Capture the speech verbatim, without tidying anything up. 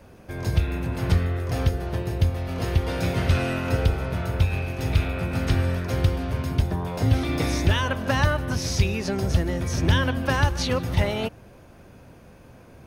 It's not about the seasons and it's not about your pain.